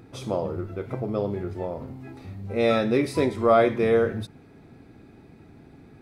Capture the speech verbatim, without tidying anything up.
Smaller, they're a couple millimeters long. And these things ride there. And